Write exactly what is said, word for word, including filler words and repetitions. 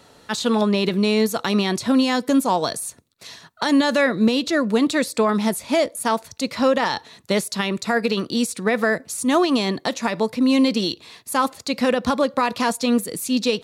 National Native News, I'm Antonia Gonzalez. Another major winter storm has hit South Dakota, this time targeting East River, snowing in a tribal community. South Dakota Public Broadcasting's C J